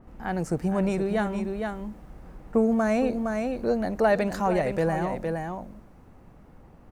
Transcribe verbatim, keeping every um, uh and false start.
อ่านหนังสือพิมพ์วันนี้หรือยังหรือยังรู้ไหมรู้ไหมเรื่องนั้นกลายเป็นข่าวใหญ่ไปแล้วไปแล้ว